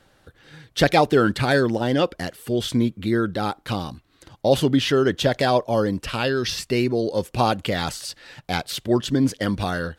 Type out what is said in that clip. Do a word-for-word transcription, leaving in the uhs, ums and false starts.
Check out their entire lineup at full sneak gear dot com. Also be sure to check out our entire stable of podcasts at sportsmans empire